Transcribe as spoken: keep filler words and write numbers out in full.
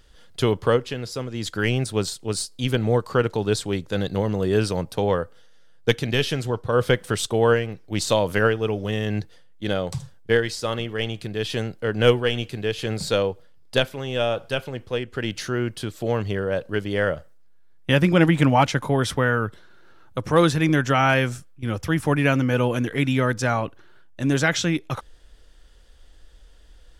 to approach into some of these greens was was even more critical this week than it normally is on tour. The conditions were perfect for scoring. We saw very little wind, you know, very sunny, rainy condition or no rainy conditions. So definitely, uh, definitely played pretty true to form here at Riviera. Yeah, I think whenever you can watch a course where a pro is hitting their drive, you know, three forty down the middle, and they're eighty yards out, and there's actually a